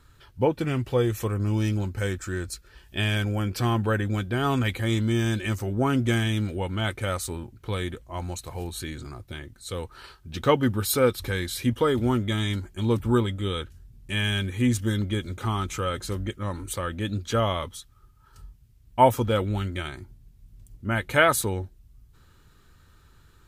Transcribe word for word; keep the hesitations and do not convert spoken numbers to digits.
Both of them played for the New England Patriots. And when Tom Brady went down, they came in. And for one game, well, Matt Castle played almost the whole season, I think. So Jacoby Brissett's case, he played one game and looked really good. And he's been getting contracts, so get, I'm sorry, getting jobs off of that one game. Matt Castle,